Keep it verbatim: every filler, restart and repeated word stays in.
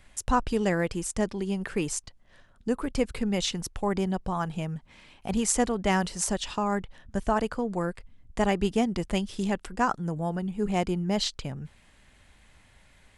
His popularity steadily increased. Lucrative commissions poured in upon him, and he settled down to such hard, methodical work that I began to think he had forgotten the woman who had enmeshed him.